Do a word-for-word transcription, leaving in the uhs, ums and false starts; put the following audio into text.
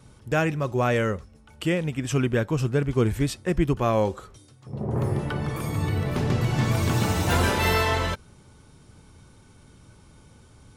Ντάριλ Μαγκουάιρ και νικητής Ολυμπιακός στο ντέρμπι κορυφής επί του ΠΑΟΚ.